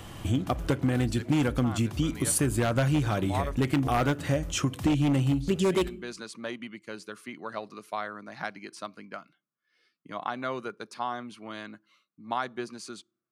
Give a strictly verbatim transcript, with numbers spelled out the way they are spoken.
अब तक मैंने जितनी रकम जीती उससे ज्यादा ही हारी है, लेकिन आदत है छूटती ही नहीं। वीडियो देख business maybe because their feet were held to the fire and they had to get something done. You know, I know that the times when my businesses